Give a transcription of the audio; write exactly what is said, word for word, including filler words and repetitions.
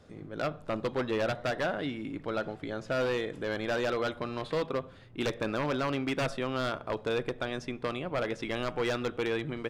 ¿verdad? Tanto por llegar hasta acá y, y por la confianza de, de venir a dialogar con nosotros, y le extendemos, ¿verdad?, una invitación a, a ustedes que están en sintonía para que sigan apoyando el periodismo investigativo